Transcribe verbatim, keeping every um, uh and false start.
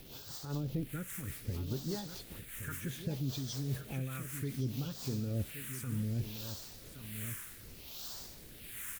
And I think that's my favourite yet. That's a seventies riff a la Fleetwood Mac in there somewhere.